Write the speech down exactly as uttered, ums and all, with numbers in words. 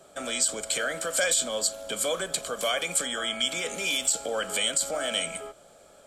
Families with caring professionals devoted to providing for your immediate needs or advanced planning.